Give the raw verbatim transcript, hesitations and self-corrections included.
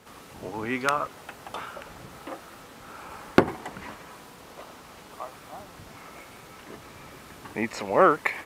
We got need some work.